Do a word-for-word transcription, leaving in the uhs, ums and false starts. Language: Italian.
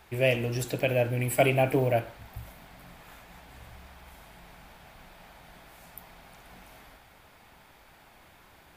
livello, giusto per darmi un'infarinatura.